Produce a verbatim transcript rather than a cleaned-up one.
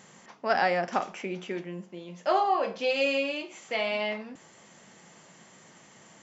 What are your top three children's names oh Jay Sam